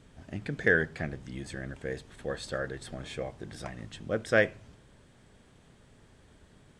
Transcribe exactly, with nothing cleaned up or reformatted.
and compare kind of the user interface. Before I start, I just want to show off the Design Engine website.